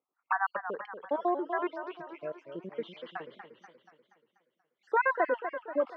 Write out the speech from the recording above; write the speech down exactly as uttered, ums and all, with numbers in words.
All those things are in the